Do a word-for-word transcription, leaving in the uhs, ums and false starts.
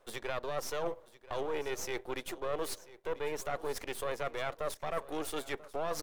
de graduação, a U N C Curitibanos também está com inscrições abertas para cursos de pós